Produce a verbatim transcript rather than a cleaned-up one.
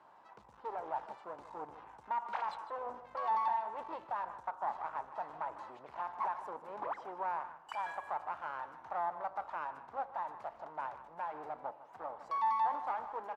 ที่เราอยากจะชวนคุณมาปรับปรุงเปลี่ยนแปลงวิธีการประกอบอาหารกันใหม่ดีไหมครับหลักสูตรนี้มีชื่อว่าการประกอบอาหารพร้อมรับประทานเพื่อการจัดจำหน่ายในระบบ Frozen ผมสอนคุณ